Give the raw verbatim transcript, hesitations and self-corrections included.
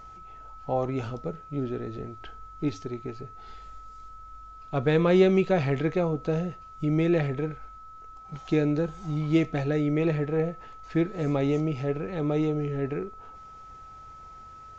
और यहाँ पर यूजर एजेंट, इस तरीके से। अब एम आई एम ई का हेडर क्या होता है, ईमेल हेडर के अंदर ये पहला ईमेल हेडर है, फिर M I M E header, M I M E header